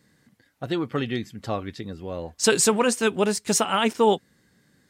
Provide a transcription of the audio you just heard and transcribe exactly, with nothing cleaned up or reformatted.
I think we're probably doing some targeting as well. So, so what is the what is? Because I thought